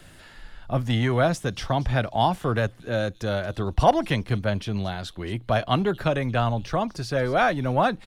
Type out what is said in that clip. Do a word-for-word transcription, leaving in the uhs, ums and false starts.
of the U S that Trump had offered at at, uh, at the Republican convention last week by undercutting Donald Trump to say, well, you know what?